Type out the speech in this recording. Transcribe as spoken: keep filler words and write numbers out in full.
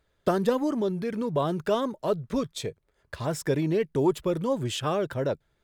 તાંજાવુર મંદિરનું બાંધકામ અદ્ભુત છે, ખાસ કરીને ટોચ પરનો વિશાળ ખડક.